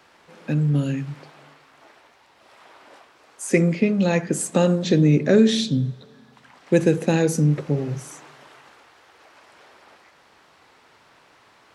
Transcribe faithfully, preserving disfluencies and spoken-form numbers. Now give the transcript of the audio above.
and mind, sinking like a sponge in the ocean with a thousand pores.